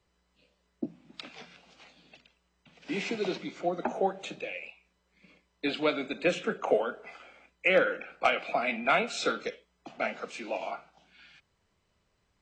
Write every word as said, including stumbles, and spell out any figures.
The issue that is before the court today is whether the district court erred by applying Ninth Circuit bankruptcy law